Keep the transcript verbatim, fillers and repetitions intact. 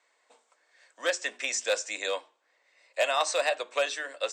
Rest in peace, Dusty Hill. And I also had the pleasure of